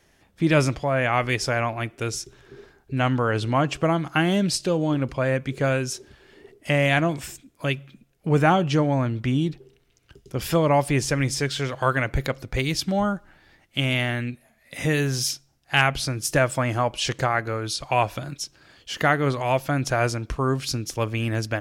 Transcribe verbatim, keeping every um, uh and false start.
If he doesn't play, obviously I don't like this number as much, but I'm I am still willing to play it because A, I don't like without Joel Embiid, the Philadelphia seventy-sixers are going to pick up the pace more, and his absence definitely helps Chicago's offense. Chicago's offense has improved since LaVine has been